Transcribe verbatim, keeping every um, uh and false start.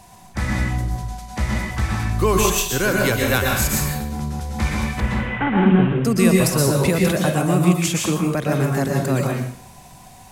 Gość Radia Gdańsk. Studio poseł Piotr Adamowicz, Klub Parlamentarny Goli.